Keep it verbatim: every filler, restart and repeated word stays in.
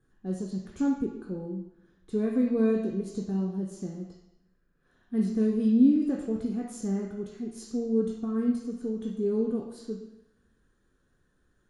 as at a trumpet call, to every word that Mister Bell had said. And though he knew that what he had said would henceforward bind the thought of the old Oxford